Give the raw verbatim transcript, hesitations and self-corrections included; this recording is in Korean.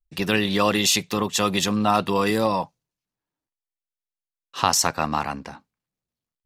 새끼들 열이 식도록 저기 좀 놔두어요. 하사가 말한다.